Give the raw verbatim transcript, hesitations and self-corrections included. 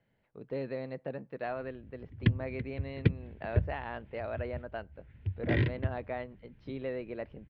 Ustedes deben estar enterados del, del estigma que tienen, o sea, antes, ahora ya no tanto, pero al menos acá en, en Chile, de que el argentino